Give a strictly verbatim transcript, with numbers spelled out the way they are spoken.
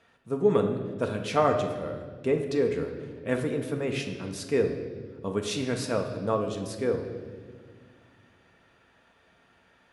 The woman that had charge of her gave Deirdre every information and skill of which she herself had knowledge and skill.